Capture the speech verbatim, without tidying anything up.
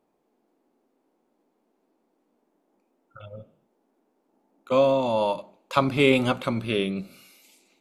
ก็ทำเพลงครับทำเพลง